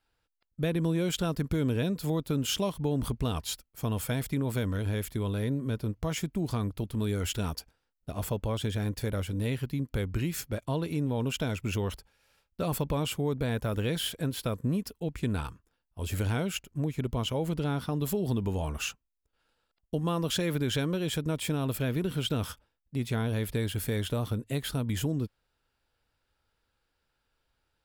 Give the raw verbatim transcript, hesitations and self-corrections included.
Bij de Milieustraat in Purmerend wordt een slagboom geplaatst. Vanaf vijftien november heeft u alleen met een pasje toegang tot de Milieustraat. De afvalpas is eind twintig negentien per brief bij alle inwoners thuis bezorgd. De afvalpas hoort bij het adres en staat niet op je naam. Als je verhuist, moet je de pas overdragen aan de volgende bewoners. Op maandag zeven december is het Nationale Vrijwilligersdag. Dit jaar heeft deze feestdag een extra bijzonder